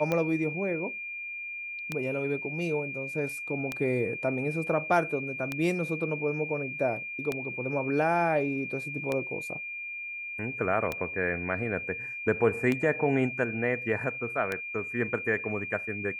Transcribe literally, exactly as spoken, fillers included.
como los videojuegos, pues ella lo vive conmigo, entonces como que también es otra parte donde también nosotros nos podemos conectar y como que podemos hablar y todo ese tipo de cosas. Mm, claro, porque imagínate, de por sí ya con internet, ya tú sabes, tú siempre tienes comunicación de